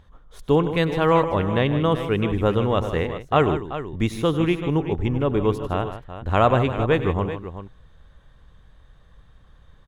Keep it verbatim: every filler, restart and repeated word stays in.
স্তন কেন্সাৰৰ অন্যান্য শ্ৰেণীবিভাজনো আছে আৰু বিশ্বজুৰি কোনো অভিন্ন ব্যৱস্থা ধাৰাবাহিকভাৱে গ্ৰহণ